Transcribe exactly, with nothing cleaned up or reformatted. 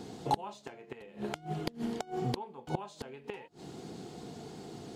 壊してあげて、どんどん壊してあげて